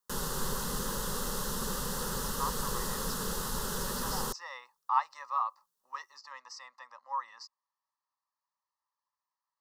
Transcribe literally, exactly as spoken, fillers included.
Not the right answer. Contestant A, I give up. Wit is doing the same thing that Mori is.